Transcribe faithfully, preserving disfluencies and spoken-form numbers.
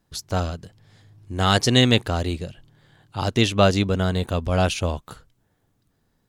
उस्ताद, नाचने में कारीगर, आतिशबाजी बनाने का बड़ा शौक।